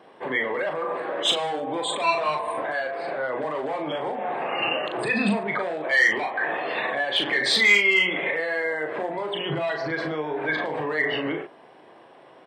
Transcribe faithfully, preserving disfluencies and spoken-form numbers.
or whatever. So we'll start off at uh, one oh one level. This is what we call a lock. As you can see, uh, for most of you guys, this will this configuration